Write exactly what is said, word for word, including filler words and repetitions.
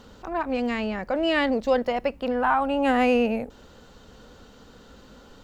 ต้องทำยังไงอ่ะก็เนี่ยถึงชวนเจ๊ไปกินเหล้านี่ไง